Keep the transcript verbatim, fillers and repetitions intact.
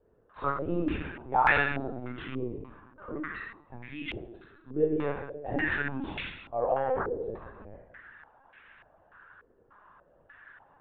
所以我们是 Lydia and Bruce are all